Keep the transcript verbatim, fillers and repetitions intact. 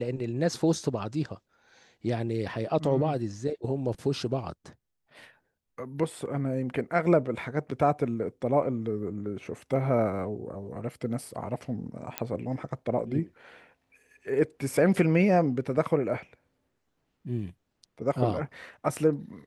لان الناس في وسط بعضيها، يعني هيقطعوا مم. بعض ازاي وهم في وش بعض؟ بص، انا يمكن اغلب الحاجات بتاعه الطلاق اللي اللي شفتها او او عرفت ناس اعرفهم حصل لهم حاجات طلاق مم. دي، تسعين في المية بتدخل الاهل. مم. تدخل اه. الاهل. اصل